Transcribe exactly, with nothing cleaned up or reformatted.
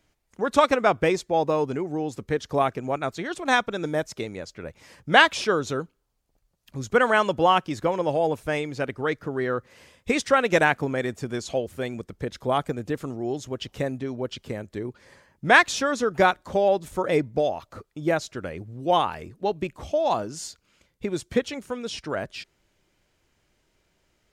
We're talking about baseball, though, the new rules, the pitch clock and whatnot. So here's what happened in the Mets game yesterday. Max Scherzer, who's been around the block, he's going to the Hall of Fame, he's had a great career. He's trying to get acclimated to this whole thing with the pitch clock and the different rules, what you can do, what you can't do. Max Scherzer got called for a balk yesterday. Why? Well, because he was pitching from the stretch.